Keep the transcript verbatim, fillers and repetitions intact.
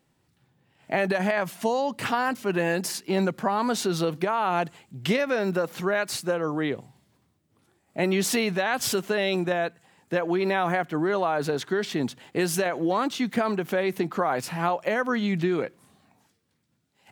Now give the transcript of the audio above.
and to have full confidence in the promises of God given the threats that are real. And you see, that's the thing that, that we now have to realize as Christians, is that once you come to faith in Christ, however you do it,